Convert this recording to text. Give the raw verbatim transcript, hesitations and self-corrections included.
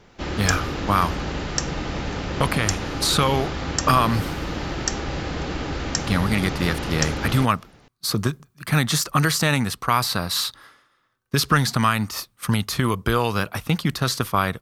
Yeah, wow. Okay, so, um, again, we're going to get to the F D A. I do want to, so the, kind of just understanding this process, this brings to mind for me, too, a bill that I think you testified